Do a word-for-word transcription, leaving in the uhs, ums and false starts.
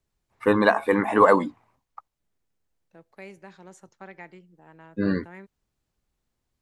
فيلم، لا فيلم حلو قوي. طب كويس، ده خلاص هتفرج عليه، ده انا امم. تمام.